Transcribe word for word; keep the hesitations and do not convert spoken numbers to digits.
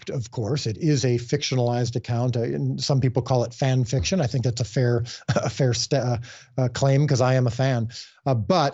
of course. It is a fictionalized account. Uh, and some people call it fan fiction. I think that's a fair, a fair st- uh, uh, claim because I am a fan. Uh, but